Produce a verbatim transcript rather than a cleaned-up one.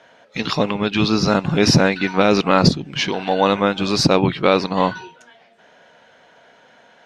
این خانومه جزو زنهای سنگین وزن محسوب میشه و مامان من جزو سبک وزنها.